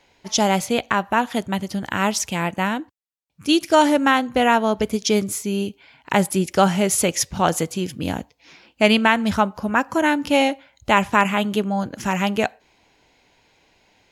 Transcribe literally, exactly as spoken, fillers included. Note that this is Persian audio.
جلسه اول خدمتتون عرض کردم، دیدگاه من به روابط جنسی از دیدگاه سکس پازیتیو میاد. یعنی من میخوام کمک کنم که در فرهنگمون، فرهنگ